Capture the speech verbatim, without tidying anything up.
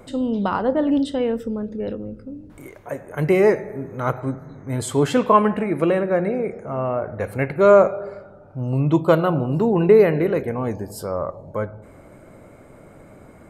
కొంచెం బాధ కలిగించాయో సుమంత్ గారు మీకు? అంటే నాకు నేను సోషల్ కామెంటరీ ఇవ్వలేను కానీ డెఫినెట్గా ముందు కన్నా ముందు ఉండేయండి, లైక్ యూనో ఇట్స్ బట్